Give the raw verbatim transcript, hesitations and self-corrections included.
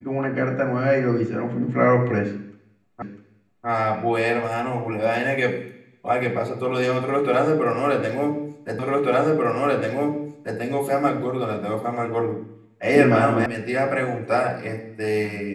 Como una carta nueva y lo que hicieron fue inflar los precios. Ah, pues hermano, culé vaina que, ah, que pasa todos los días en otro restaurante, pero no, le tengo, le tengo restaurante, pero no, le tengo, le tengo fe a más gordo, le tengo fe a más gordo. Ey, hermano, me, me te iba a preguntar, este,